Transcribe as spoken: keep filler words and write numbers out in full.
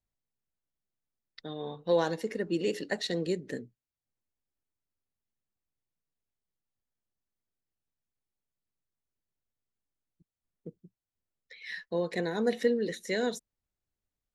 اه، هو على فكرة بيليق في الأكشن جدا. هو كان عمل فيلم الاختيار.